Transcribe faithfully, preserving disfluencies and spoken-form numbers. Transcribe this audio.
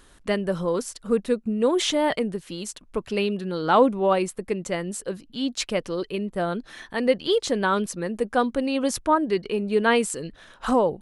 Then the host, who took no share in the feast, proclaimed in a loud voice the contents of each kettle in turn, and at each announcement the company responded in unison, "Ho!"